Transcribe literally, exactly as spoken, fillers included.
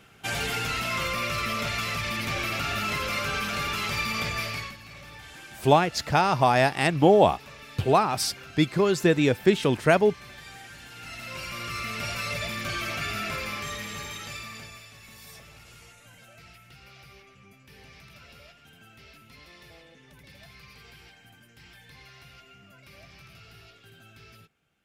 Flights, car hire and more. Plus, because they're the official travel...